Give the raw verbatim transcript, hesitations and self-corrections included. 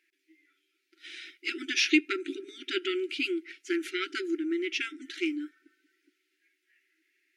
Er unterschrieb beim Promoter Don King, sein Vater wurde Manager und Trainer.